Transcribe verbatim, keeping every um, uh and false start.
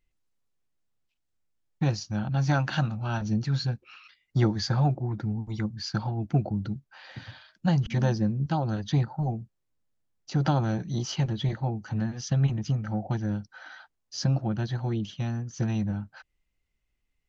确实啊，那这样看的话，人就是有时候孤独，有时候不孤独。那你觉得人到了最后，就到了一切的最后，可能生命的尽头或者生活的最后一天之类的，